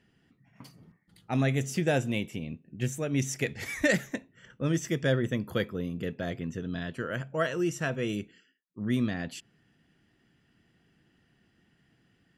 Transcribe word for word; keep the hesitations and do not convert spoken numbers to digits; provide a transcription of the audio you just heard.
I'm like, it's two thousand eighteen. Just let me skip. Let me skip everything quickly and get back into the match, or or at least have a rematch.